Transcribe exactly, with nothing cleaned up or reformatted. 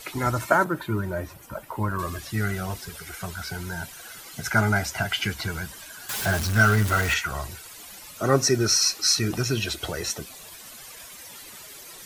Now the fabric's really nice. It's that corduroy material. Let's see if we can focus in there. It's got a nice texture to it, and it's very, very strong. I don't see this suit. This is just placed.